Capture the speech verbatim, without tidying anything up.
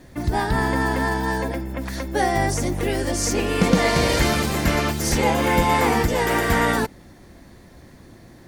Love bursting through the ceiling. Tear down.